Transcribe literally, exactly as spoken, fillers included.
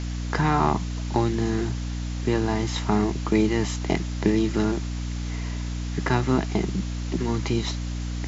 car owner realized found greatest that believer recover and motives